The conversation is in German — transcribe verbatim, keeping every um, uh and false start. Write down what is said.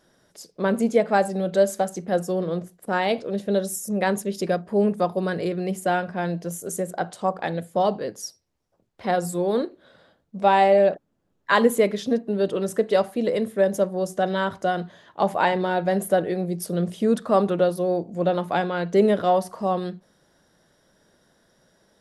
Man sieht ja quasi nur das, was die Person uns zeigt. Und ich finde, das ist ein ganz wichtiger Punkt, warum man eben nicht sagen kann, das ist jetzt ad hoc eine Vorbildsperson, weil alles ja geschnitten wird. Und es gibt ja auch viele Influencer, wo es danach dann auf einmal, wenn es dann irgendwie zu einem Feud kommt oder so, wo dann auf einmal Dinge rauskommen,